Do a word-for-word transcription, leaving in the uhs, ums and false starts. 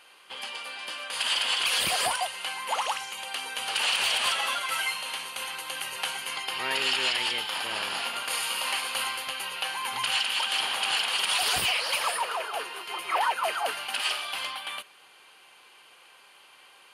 Why do I get uh